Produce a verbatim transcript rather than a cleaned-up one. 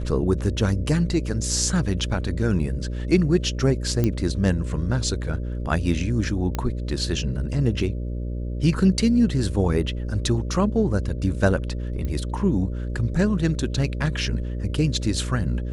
with the gigantic and savage Patagonians, in which Drake saved his men from massacre by his usual quick decision and energy, he continued his voyage until trouble that had developed in his crew compelled him to take action against his friend